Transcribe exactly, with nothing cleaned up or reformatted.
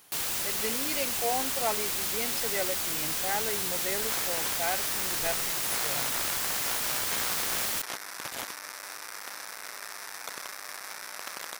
Per venire incontro alle esigenze della clientela, il modello può optare con diverse opzioni.